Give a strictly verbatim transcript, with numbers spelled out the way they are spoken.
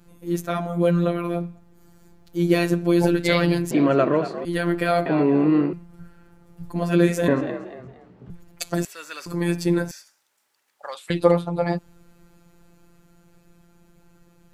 y estaba muy bueno, la verdad. Y ya ese pollo se lo echaba yo encima al arroz y ya me quedaba como un... ¿Cómo se le dice? Estas de las comidas chinas. Arroz frito, arroz cantonés.